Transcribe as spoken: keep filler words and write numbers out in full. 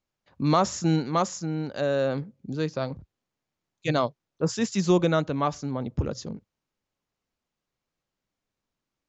Massen Massen äh, wie soll ich sagen? Genau, das ist die sogenannte Massenmanipulation.